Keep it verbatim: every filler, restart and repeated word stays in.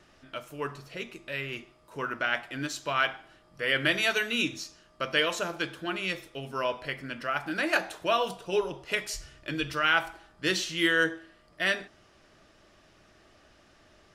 afford to take a quarterback in the spot. They have many other needs, but they also have the twentieth overall pick in the draft, and they had twelve total picks in the draft this year. And